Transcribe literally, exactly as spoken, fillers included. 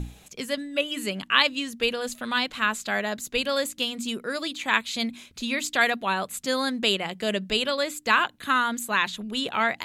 is amazing. I've used Betalist for my past startups. Betalist gains you early traction to your startup while it's still in beta. Go to betalist.com slash we are